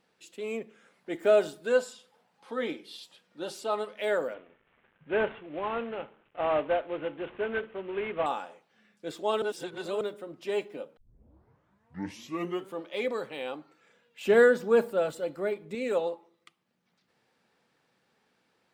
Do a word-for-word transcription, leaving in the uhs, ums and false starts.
sixteen, because this priest, this son of Aaron, this one uh, that was a descendant from Levi, this one that's a descendant from Jacob, descendant from Abraham, shares with us a great deal